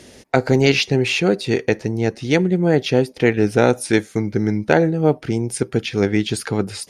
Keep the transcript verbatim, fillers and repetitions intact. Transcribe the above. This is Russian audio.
А конечном счете это неотъемлемая часть реализации фундаментального принципа человеческого достоинства.